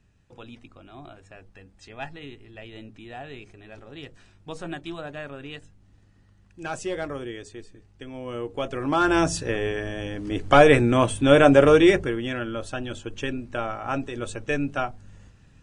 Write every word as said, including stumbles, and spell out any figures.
político, ¿no? O sea, te llevas la, la identidad de General Rodríguez. ¿Vos sos nativo de acá de Rodríguez? Nací acá en Rodríguez, sí, sí. Tengo cuatro hermanas. Eh, mis padres no, no eran de Rodríguez, pero vinieron en los años ochenta, antes, los setenta,